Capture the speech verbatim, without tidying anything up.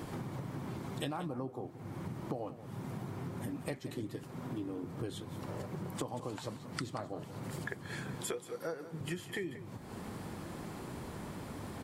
And I'm a local, born and educated, you know, person. So Hong Kong is, is my home. Okay. So uh, just to